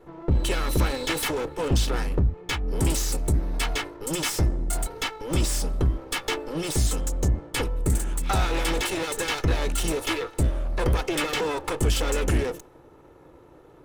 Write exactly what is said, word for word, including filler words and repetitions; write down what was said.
Can't find the four punchline. Missing, missing, missing, missing. All of me kill dark like cave. Up a hill about couple shallow grave.